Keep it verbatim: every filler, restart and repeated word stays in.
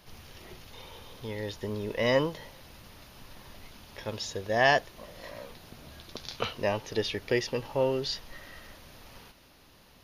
Here's the new end. Comes to that. Down to this replacement hose.